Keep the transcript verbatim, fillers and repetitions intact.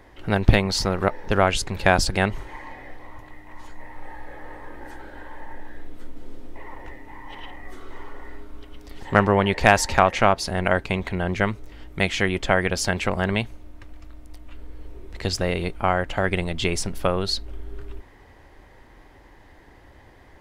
and then ping so the, the Rajas can cast again. Remember, when you cast Caltrops and Arcane Conundrum, make sure you target a central enemy, because they are targeting adjacent foes.